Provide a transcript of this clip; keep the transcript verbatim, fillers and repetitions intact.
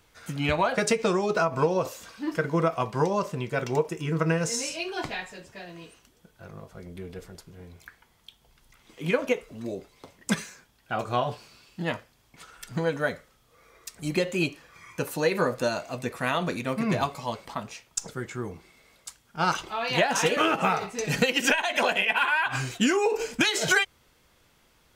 You know what? Gotta take the road to Arbroath. Gotta go to Arbroath and you gotta go up to Inverness. And the English accent's kinda neat. I don't know if I can do a difference between... You don't get... Whoa. Alcohol? Yeah. I'm gonna drink. You get the the flavor of the of the Crown, but you don't get mm. the alcoholic punch. That's very true. Ah. Oh yeah. Yes. I it, exactly. You. This drink.